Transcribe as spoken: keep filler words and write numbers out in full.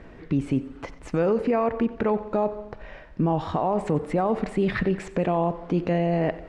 Ich bin seit zwölf Jahren bei ProCap, mache auch Sozialversicherungsberatungen,